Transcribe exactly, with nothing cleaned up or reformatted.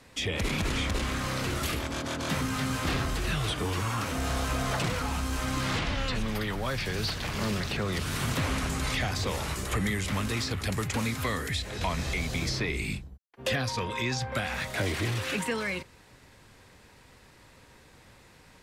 Change. What the hell's going on? Tell me where your wife is, or I'm gonna kill you. Castle premieres Monday, September twenty-first on A B C. Castle is back. How you feeling? Exhilarated.